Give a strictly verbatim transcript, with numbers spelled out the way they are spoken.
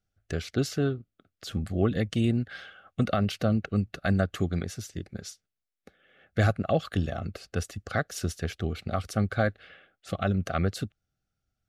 der Schlüssel zum Wohlergehen und Anstand und ein naturgemäßes Leben ist. Wir hatten auch gelernt, dass die Praxis der stoischen Achtsamkeit vor allem damit zu